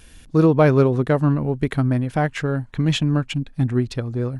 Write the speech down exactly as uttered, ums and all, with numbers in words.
Little by little, the government will become manufacturer, commission merchant, and retail dealer.